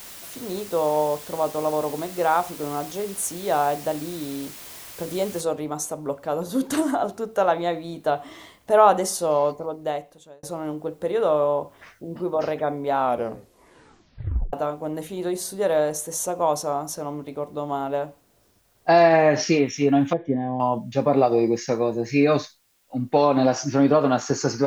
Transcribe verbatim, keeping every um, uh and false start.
Finito, ho trovato lavoro come grafico in un'agenzia e da lì praticamente sono rimasta bloccata tutta la, tutta la mia vita. Però adesso te l'ho detto, cioè, sono in quel periodo in cui vorrei cambiare. Quando hai finito di studiare, stessa cosa, se non mi ricordo male. Eh, sì, sì, no, infatti ne ho già parlato di questa cosa. Sì, io s- un po' nella, mi sono ritrovato nella stessa situazione